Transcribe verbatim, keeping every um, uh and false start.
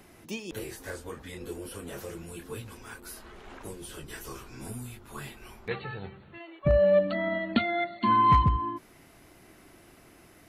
Di... Te estás volviendo un soñador muy bueno, Max. Un soñador muy bueno. Échaselo.